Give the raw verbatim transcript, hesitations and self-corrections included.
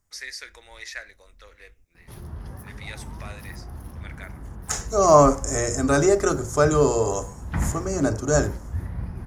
eso y cómo ella le contó, le, le, le pidió a sus padres comer carne. No, eh, en realidad creo que fue algo, fue medio natural.